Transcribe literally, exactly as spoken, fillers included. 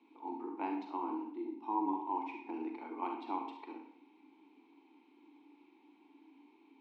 on Brabant Island in Palmer Archipelago, Antarctica.